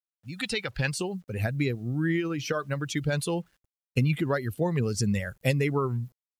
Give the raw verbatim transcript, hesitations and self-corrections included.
You could take a pencil, but it had to be a really sharp number two pencil, and you could write your formulas in there. And they were